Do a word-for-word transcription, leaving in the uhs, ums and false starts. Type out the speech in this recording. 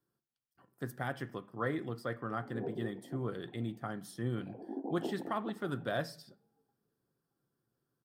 Fitzpatrick looked great. Looks like we're not going to be getting Tua anytime soon, which is probably for the best.